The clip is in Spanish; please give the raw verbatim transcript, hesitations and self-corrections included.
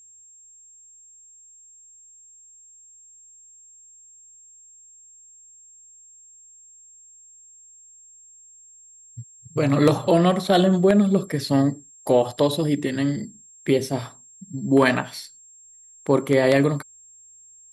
Bueno, los Honor salen buenos los que son costosos y tienen piezas buenas, porque hay algunos